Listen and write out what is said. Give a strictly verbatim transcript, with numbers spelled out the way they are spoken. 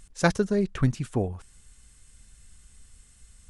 Saturday twenty-fourth.